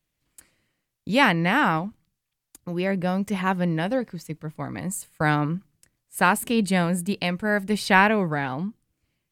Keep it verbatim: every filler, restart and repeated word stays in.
Yeah, now we are going to have another acoustic performance from Sasuke Jones, the Emperor of the Shadow Realm.